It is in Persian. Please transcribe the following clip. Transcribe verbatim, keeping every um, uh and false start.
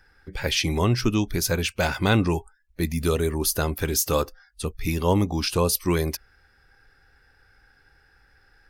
پشیمان شد و پسرش بهمن رو به دیدار رستم فرستاد تا پیغام گشتاسپ رو انت